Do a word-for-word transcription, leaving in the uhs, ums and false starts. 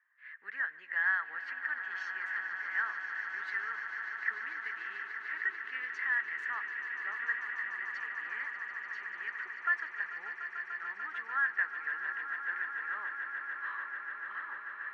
우리 언니가 워싱턴 디씨에 사는데요. 요즘 교민들이 퇴근길 차 안에서 러브레터 듣는 제비에 진리에 푹 빠졌다고 너무 좋아한다고 연락이 왔더라고요.